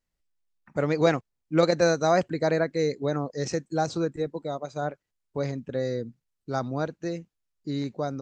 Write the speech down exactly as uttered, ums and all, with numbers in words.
Pero mi- bueno, lo que te trataba de explicar era que, bueno, ese lazo de tiempo que va a pasar, pues entre la muerte y cuando